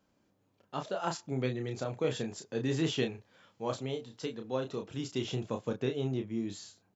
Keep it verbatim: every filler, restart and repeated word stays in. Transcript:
After asking Benjamin some questions, a decision was made to take the boy to a police station for further interviews.